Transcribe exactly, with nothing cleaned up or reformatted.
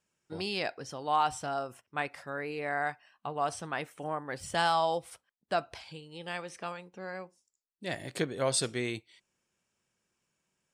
For me, it was a loss of my career, a loss of my former self, the pain I was going through. Yeah, it could also be